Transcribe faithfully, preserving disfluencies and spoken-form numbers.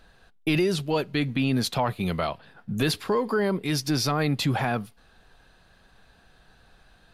it is what Big Bean is talking about. This program is designed to have